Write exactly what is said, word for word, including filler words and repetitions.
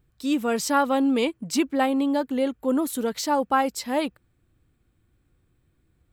की वर्षावनमे जिप लाइनिंगक लेल कोनो सुरक्षा उपाय छैक?